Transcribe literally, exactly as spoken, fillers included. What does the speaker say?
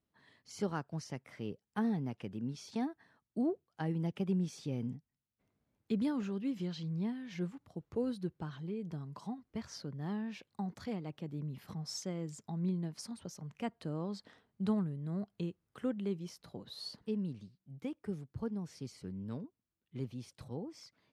sera consacré à un académicien ou à une académicienne. Eh bien aujourd'hui, Virginia, je vous propose de parler d'un grand personnage entré à l'Académie française en mille neuf cent soixante-quatorze, dont le nom est Claude Lévi-Strauss. Émilie, dès que vous prononcez ce nom, Lévi-Strauss,